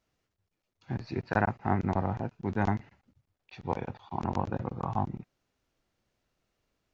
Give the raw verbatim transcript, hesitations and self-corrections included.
از یه طرف هم ناراحت بودم که باید خانواده رو رها می‌کرد.